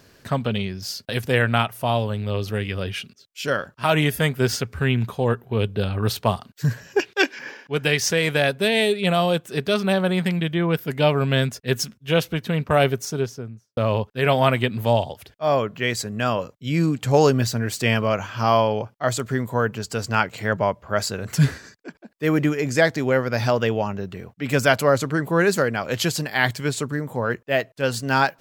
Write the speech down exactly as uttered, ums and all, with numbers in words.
companies if they are not following those regulations. Sure. How do you think the Supreme Court would uh, respond? Would they say that they, you know, it it doesn't have anything to do with the government? It's just between private citizens, so they don't want to get involved. Oh, Jason, no. You totally misunderstand about how our Supreme Court just does not care about precedent. They would do exactly whatever the hell they wanted to do, because that's what our Supreme Court is right now. It's just an activist Supreme Court that does not